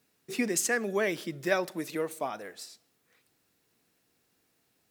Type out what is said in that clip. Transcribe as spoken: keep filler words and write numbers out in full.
with you the same way he dealt with your fathers.